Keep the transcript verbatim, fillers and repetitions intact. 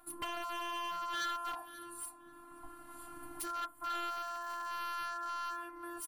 To find me